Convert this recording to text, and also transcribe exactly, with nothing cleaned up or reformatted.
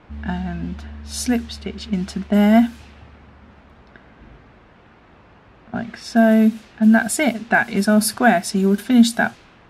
and slip stitch into there like so, and that's it. That is our square. So you would finish that